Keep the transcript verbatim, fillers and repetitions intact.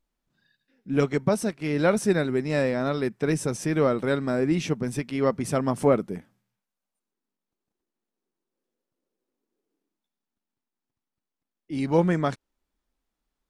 Lo que pasa es que el Arsenal venía de ganarle tres a cero al Real Madrid. Yo pensé que iba a pisar más fuerte. Y vos me imag-